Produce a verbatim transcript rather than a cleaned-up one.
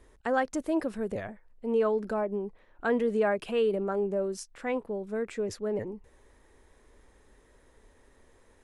I like to think of her there, in the old garden, under the arcade among those tranquil, virtuous women.